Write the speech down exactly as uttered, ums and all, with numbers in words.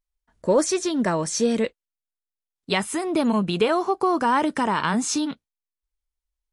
講師陣が教える。休んでもビデオ歩行があるから安心。